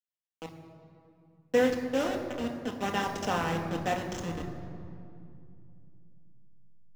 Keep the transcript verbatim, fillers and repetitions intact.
There is no excuse to run outside for better suited.